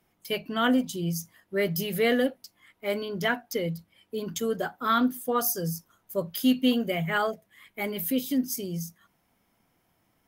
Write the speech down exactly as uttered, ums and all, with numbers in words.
technologies were developed and inducted into the armed forces for keeping the health and efficiencies